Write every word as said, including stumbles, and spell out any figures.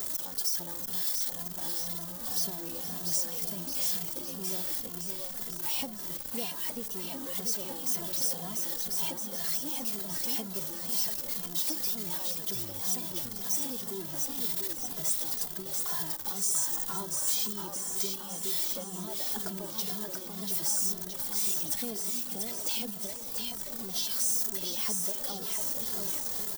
sorry بس I think أحب حديث الرسول عليه الصلاة والسلام أحب الأخي أحب الضيف قلت هي جملة سهلة سهل تقولها بس تطبيقها أصعب شيء بالدنيا هذا أكبر جهاد نفس تخيل تحب تحب الشخص اللي حبك أو حبك